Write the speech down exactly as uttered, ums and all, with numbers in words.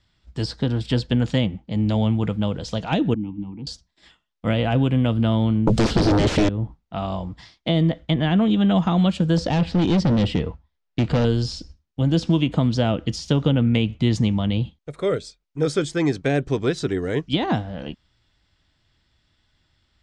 this could have just been a thing and no one would have noticed. Like, I wouldn't have noticed, right? I wouldn't have known this was an issue. Um, and, and I don't even know how much of this actually is an issue, because when this movie comes out, it's still going to make Disney money. Of course. No such thing as bad publicity, right? Yeah.